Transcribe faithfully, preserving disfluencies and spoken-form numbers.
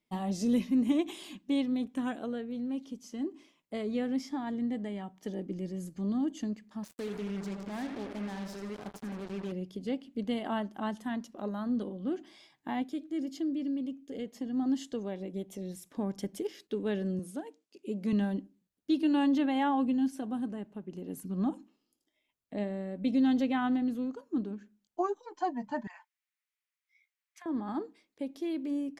enerjilerini bir miktar alabilmek için e, yarış halinde de yaptırabiliriz bunu. Çünkü pastayı devirecekler, o enerjileri atmaları gerekecek. Bir de alternatif alan da olur. Erkekler için bir minik e, tırmanış duvarı getiririz portatif duvarınıza. E, gün ön, bir gün önce veya o günün sabahı da yapabiliriz bunu. E, bir gün önce gelmemiz uygun mudur? Uygun tabii tabii. Tamam. Peki bir